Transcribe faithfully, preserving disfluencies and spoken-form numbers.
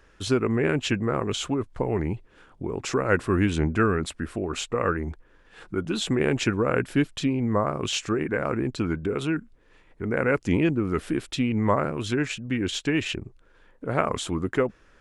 is that a man should mount a swift pony, well tried for his endurance before starting, that this man should ride fifteen miles straight out into the desert, and that at the end of the fifteen miles there should be a station, a house with a couple